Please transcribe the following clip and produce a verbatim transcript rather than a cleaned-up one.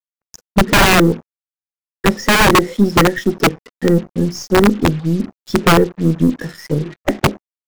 Littéralement, Axel est le fils de l'architecte Anton Svensson et du psychologue Ludwig Axel.